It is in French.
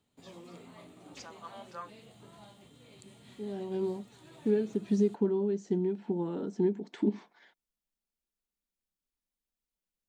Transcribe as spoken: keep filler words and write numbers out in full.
Je trouve ça vraiment dingue. Ouais, vraiment. Puis même, c'est plus écolo et c'est mieux pour, heu, c'est mieux pour tout.